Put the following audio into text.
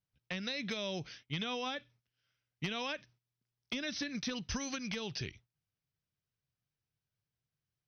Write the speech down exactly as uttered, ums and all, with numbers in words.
And they go, you know what? You know what? Innocent until proven guilty.